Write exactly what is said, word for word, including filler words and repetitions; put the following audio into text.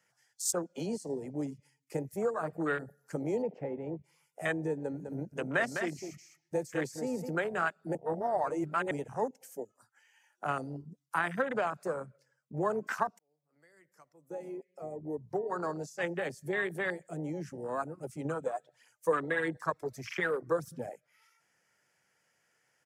so easily. We can feel like we're communicating, and then the, the, the message that's received may not be what we had hoped for. Um, I heard about uh, one couple, a married couple, they uh, were born on the same day. It's very, very unusual. I don't know if you know that, for a married couple to share a birthday.